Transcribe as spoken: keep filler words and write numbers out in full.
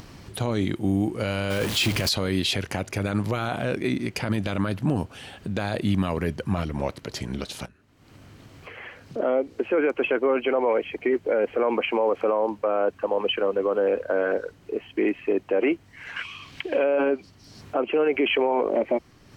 تای او چی کسایی شرکت کردن و کمی در مجموع در این مورد معلومات بتین لطفاً. بسیار زیاد تشکر جناب آقای شکیب. سلام به شما و سلام به تمام شنوندگان اسپیس دری. همچنانی که شما